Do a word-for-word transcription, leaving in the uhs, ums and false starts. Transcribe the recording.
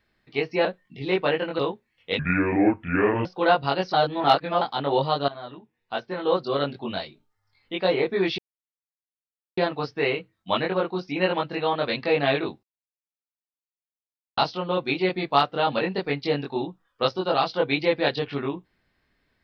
కేసీఆర్ ఢిల్లీ పర్యటనలో కూడా భాగస్వామ్యం ఆత్మీయ అన్న ఊహాగానాలు హస్తినలో జోరందుకున్నాయి. ఇక ఏపీ విషయానికి వస్తే మొన్నటి వరకు సీనియర్ మంత్రిగా ఉన్న వెంకయ్య నాయుడు రాష్ట్రంలో బీజేపీ పాత్ర మరింత పెంచేందుకు ప్రస్తుత రాష్ట్ర బీజేపీ అధ్యక్షుడు